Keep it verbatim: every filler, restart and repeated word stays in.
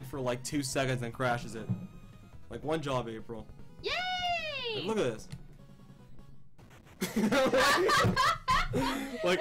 for like two seconds and crashes it. Like, one job, April. Yay! Like, look at this. Like,